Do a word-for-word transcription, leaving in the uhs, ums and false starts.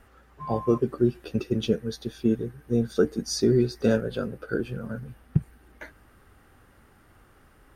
Although the Greek contingent was defeated, they inflicted serious damage on the Persian army.